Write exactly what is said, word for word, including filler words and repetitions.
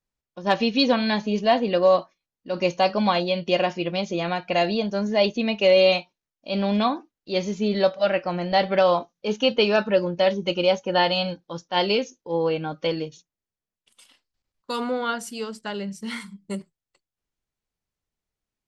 O sea, Fifi son unas islas y luego lo que está como ahí en tierra firme se llama Krabi. Entonces ahí sí me quedé en uno y ese sí lo puedo recomendar, pero es que te iba a preguntar si te querías quedar en hostales o en hoteles. ¿Cómo así hostales?